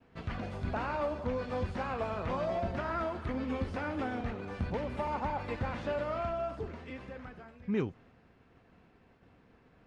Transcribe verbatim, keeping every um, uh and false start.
Talco no salão, oh, talco no salão, o forró fica cheiroso e tem mais anime. Meu